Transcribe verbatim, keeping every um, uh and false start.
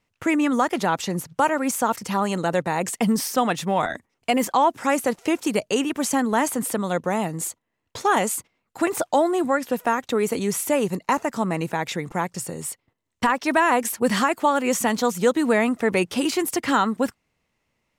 premium luggage options, buttery soft Italian leather bags, and so much more. And is all priced at fifty to eighty percent less than similar brands. Plus, Quince only works with factories that use safe and ethical manufacturing practices. Pack your bags with high-quality essentials you'll be wearing for vacations to come with